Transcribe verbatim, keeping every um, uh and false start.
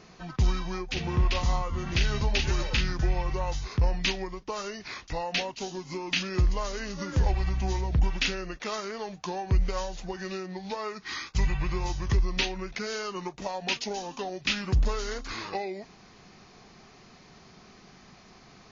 Three whip from murder hiding here, I'm a break keyboard off, I'm doing the thing. Power my truck is just me and lanes. It's over the thrill, I'm gripping candy cane. I'm coming down, swinging in the rain. To the bit up because I know they can. And the power my trunk on Peter Pan. Oh.